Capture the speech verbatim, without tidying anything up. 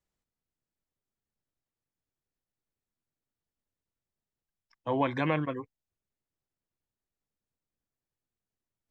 هو الجمل ملوش.